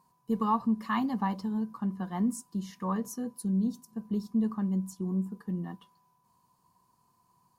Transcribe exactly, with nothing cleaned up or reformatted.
Wir brauchen keine weitere Konferenz, die stolze, zu nichts verpflichtende Konventionen verkündet.